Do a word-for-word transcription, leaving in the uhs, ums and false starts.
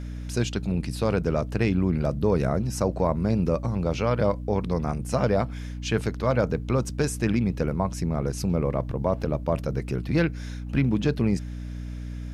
pedepsește cu închisoare de la trei luni la doi ani sau cu amendă angajarea, ordonanțarea și efectuarea de plăți peste limitele maxime ale sumelor aprobate la partea de cheltuieli prin bugetul